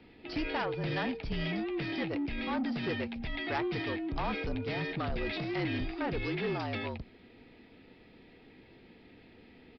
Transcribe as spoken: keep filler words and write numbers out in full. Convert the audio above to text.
two thousand nineteen Civic, Honda Civic. Practical, awesome gas mileage, and incredibly reliable.